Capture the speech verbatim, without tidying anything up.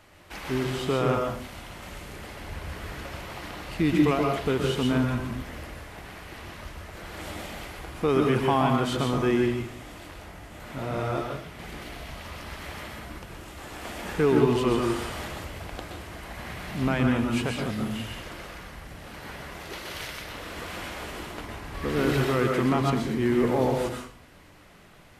There's uh, huge black cliffs, and then further behind are some of the uh, hills of mainland Shetland. But there's a very dramatic view of